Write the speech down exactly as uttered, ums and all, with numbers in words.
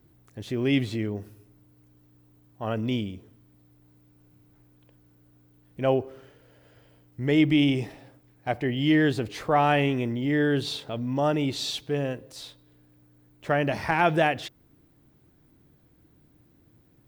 and she leaves you on a knee. You know, maybe after years of trying and years of money spent trying to have that